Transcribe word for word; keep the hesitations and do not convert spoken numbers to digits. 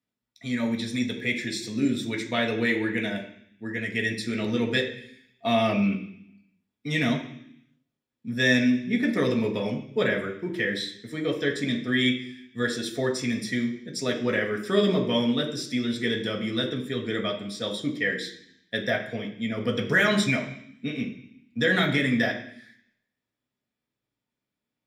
you know, we just need the Patriots to lose, which, by the way, we're gonna we're gonna get into in a little bit. Um, you know, then you can throw them a bone. Whatever. Who cares? If we go thirteen and three versus fourteen and two, it's like whatever. Throw them a bone. Let the Steelers get a W. Let them feel good about themselves. Who cares at that point? You know. But the Browns, no, Mm-mm. they're not getting that.